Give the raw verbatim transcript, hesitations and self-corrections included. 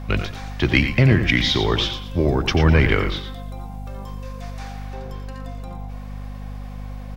to the energy source for tornadoes.